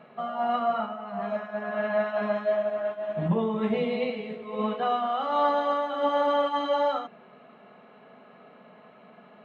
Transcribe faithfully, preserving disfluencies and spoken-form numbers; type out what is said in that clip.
वही खुदा